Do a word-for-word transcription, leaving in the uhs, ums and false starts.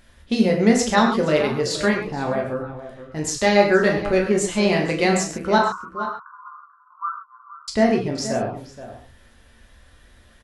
He had miscalculated his strength, however, and staggered and put his hand against the glass to steady himself.